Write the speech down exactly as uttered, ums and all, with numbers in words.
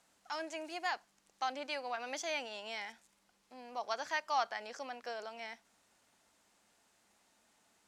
เอาจริงๆพี่แบบตอนที่ดีลกันไว้มันไม่ใช่อย่างนี้ไงบอกว่าจะแค่กอดแต่อันนี้คือมันเกินแล้วไง